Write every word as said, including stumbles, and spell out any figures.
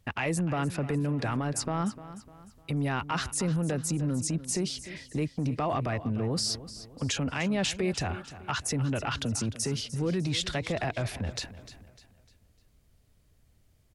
eine Eisenbahnverbindung damals war. Im Jahr achtzehnhundertsiebenundsiebzig legten die Bauarbeiten los und schon ein Jahr später, achtzehnhundertachtundsiebzig, wurde die Strecke eröffnet.